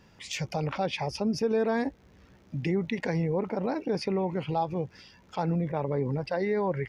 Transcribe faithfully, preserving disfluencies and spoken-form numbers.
तनख्वाह शासन से ले रहे हैं, ड्यूटी कहीं और कर रहे हैं, तो ऐसे लोगों के ख़िलाफ़ कानूनी कार्रवाई होना चाहिए और